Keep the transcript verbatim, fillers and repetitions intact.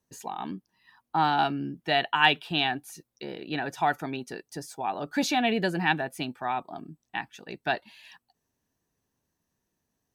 Islam um, that I can't, you know, it's hard for me to to swallow. Christianity doesn't have that same problem, actually, but